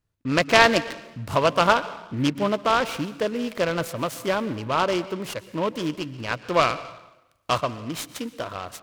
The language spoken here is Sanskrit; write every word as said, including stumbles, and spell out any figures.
मेकानिक् भवतः निपुणताशीतलीकरणसमस्यां निवारयितुं शक्नोति इति ज्ञात्वा अहं निश्चिन्तः अस्मि।